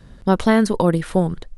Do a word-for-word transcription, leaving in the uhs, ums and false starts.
My plans were already formed.